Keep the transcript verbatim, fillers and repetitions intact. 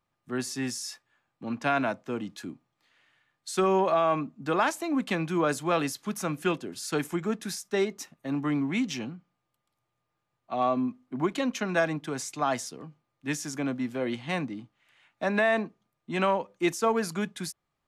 versus Montana at thirty-two. So um, the last thing we can do as well is put some filters. So if we go to state and bring region, um, we can turn that into a slicer. This is going to be very handy. And then, you know, it's always good to